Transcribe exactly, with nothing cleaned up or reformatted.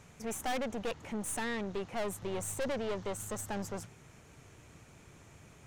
We started to get concerned because the acidity of these systems was